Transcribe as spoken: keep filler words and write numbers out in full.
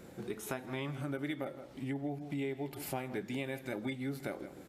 the exact name on the video, but you will be able to find the D N S that we use that